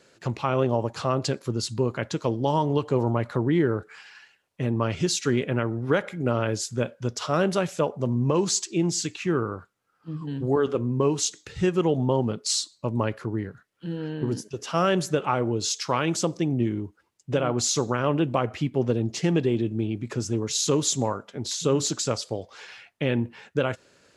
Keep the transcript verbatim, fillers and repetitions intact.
compiling all the content for this book, I took a long look over my career and my history, and I recognized that the times I felt the most insecure mm-hmm. were the most pivotal moments of my career. Mm. It was the times that I was trying something new, that I was surrounded by people that intimidated me because they were so smart and so successful, and that I